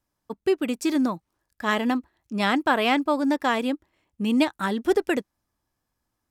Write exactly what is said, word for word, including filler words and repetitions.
തൊപ്പി പിടിച്ചിരുന്നോ, കാരണം ഞാൻ പറയാൻ പോകുന്ന കാര്യം നിന്നെ അത്ഭുതപ്പെടുത്തും.